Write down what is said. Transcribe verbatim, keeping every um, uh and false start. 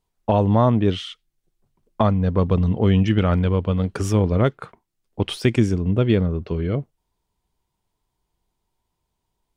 Alman bir anne babanın, oyuncu bir anne babanın kızı olarak otuz sekiz yılında Viyana'da doğuyor.